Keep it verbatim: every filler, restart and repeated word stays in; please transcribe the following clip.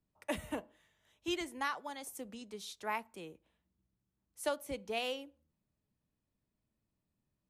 He does not want us to be distracted. So today,